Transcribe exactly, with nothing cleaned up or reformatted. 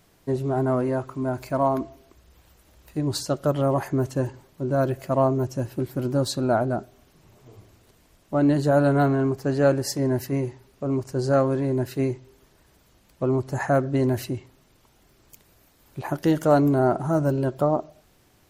يجمعنا وإياكم يا كرام في مستقر رحمته ودار كرامته في الفردوس الأعلى، وأن يجعلنا من المتجالسين فيه والمتزاورين فيه والمتحابين فيه. الحقيقة أن هذا اللقاء